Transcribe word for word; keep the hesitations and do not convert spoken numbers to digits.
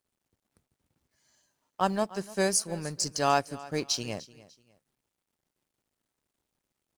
I'm not the first woman to die for preaching it.